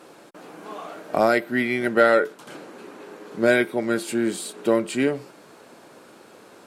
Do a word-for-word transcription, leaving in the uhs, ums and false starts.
I like reading about medical mysteries, don't you?